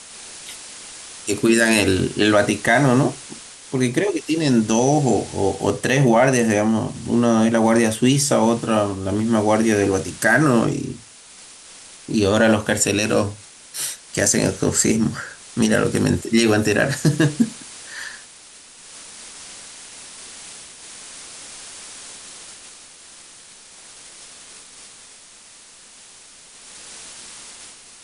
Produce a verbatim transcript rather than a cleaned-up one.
que cuidan el, el Vaticano, ¿no? Porque creo que tienen dos o, o- o tres guardias, digamos. Uno es la Guardia Suiza, otra la misma Guardia del Vaticano y, y ahora los carceleros que hacen exorcismo. Mira lo que me ent- llego a enterar.